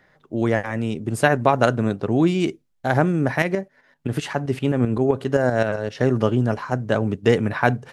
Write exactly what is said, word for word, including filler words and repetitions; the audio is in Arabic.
ويعني بنساعد بعض على قد ما نقدر. واهم حاجه ان مفيش حد فينا من جوه كده شايل ضغينه لحد او متضايق من حد.